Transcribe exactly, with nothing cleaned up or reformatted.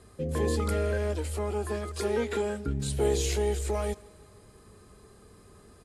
Facing it, a photo they've taken. Space tree flight.